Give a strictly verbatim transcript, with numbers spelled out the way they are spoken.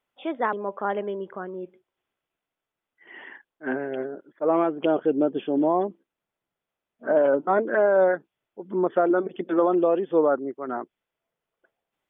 چه زمانی مکالمه میکنید؟ سلام عرض میکنم خدمت شما. من مسلمه که به زبان لاری صحبت میکنم.